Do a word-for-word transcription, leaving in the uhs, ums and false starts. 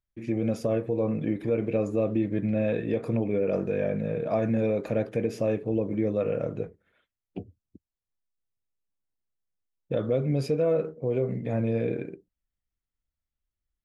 iklimine sahip olan ülkeler biraz daha birbirine yakın oluyor herhalde. Yani aynı karaktere sahip olabiliyorlar herhalde. Ya ben mesela hocam yani